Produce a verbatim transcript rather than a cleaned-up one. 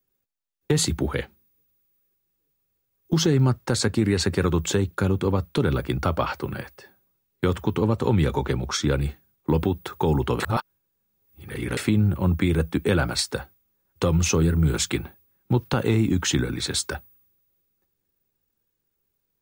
Esipuhe. Useimmat tässä kirjassa kerrotut seikkailut ovat todellakin tapahtuneet. Jotkut ovat omia kokemuksiani, loput koulutovia. Finn on piirretty elämästä, Tom Sawyer myöskin, mutta ei yksilöllisestä.